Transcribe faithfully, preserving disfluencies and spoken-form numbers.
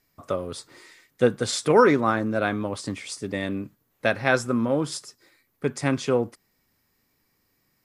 those. The the storyline that I'm most interested in that has the most potential